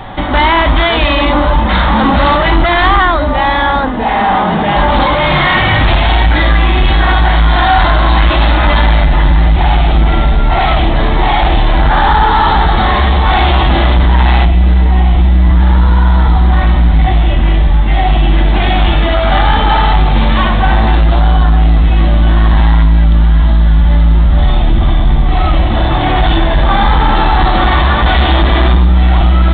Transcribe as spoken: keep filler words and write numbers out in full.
Bad dreams. I'm going down, down, down, down.